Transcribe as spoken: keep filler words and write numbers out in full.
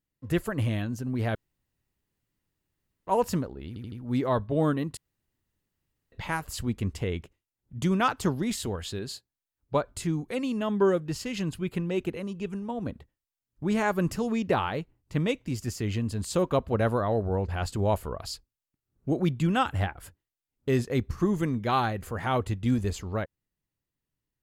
different hands and we have. Ultimately, we are born into paths we can take, due not to resources, but to any number of decisions we can make at any given moment. We have until we die to make these decisions and soak up whatever our world has to offer us. What we do not have is a proven guide for how to do this right.